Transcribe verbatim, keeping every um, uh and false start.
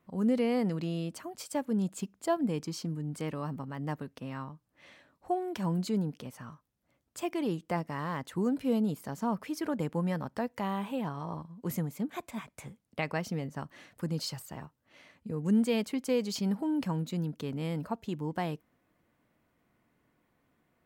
오늘은 우리 청취자분이 직접 내주신 문제로 한번 만나볼게요. 홍경주님께서 책을 읽다가 좋은 표현이 있어서 퀴즈로 내보면 어떨까 해요. 웃음 웃음 하트 하트 라고 하시면서 보내주셨어요. 요 문제 출제해 주신 홍경주님께는 커피 모바일